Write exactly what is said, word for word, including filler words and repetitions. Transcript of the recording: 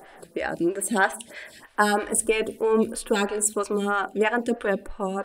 werden. Das heißt, ähm, es geht um Struggles, was man während der Prep hat,